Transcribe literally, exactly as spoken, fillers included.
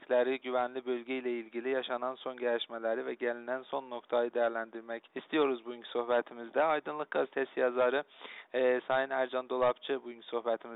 güvenli bölge ile ilgili yaşanan son gelişmeleri ve gelinen son noktayı değerlendirmek istiyoruz bugünkü sohbetimizde. Aydınlık Gazetesi yazarı e, Sayın Ercan Dolapçı bugünkü sohbetimizde